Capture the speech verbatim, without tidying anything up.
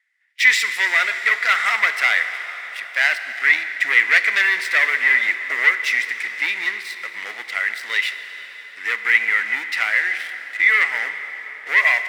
Choose from full line of Yokohama tire. Ship fast and free to a recommended installer near you. Or choose the convenience of mobile tire installation. They'll bring your new tires to your home or office